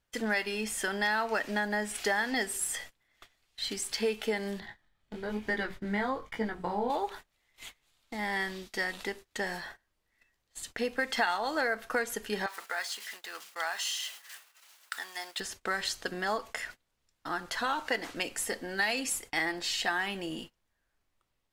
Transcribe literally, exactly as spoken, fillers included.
and ready. So now what Nana's done is she's taken a little bit of milk in a bowl and uh, dipped a, a paper towel, or of course if you have a brush you can do a brush, and then just brush the milk on top, and it makes it nice and shiny.